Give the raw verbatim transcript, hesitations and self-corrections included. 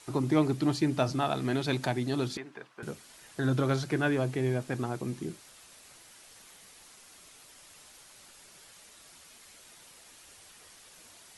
contigo, aunque tú no sientas nada, al menos el cariño lo sientes, pero en el otro caso es que nadie va a querer hacer nada contigo.